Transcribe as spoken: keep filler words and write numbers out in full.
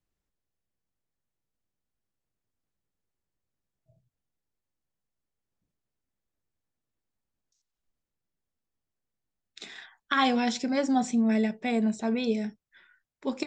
Ah, eu acho que mesmo assim vale a pena, sabia? Porque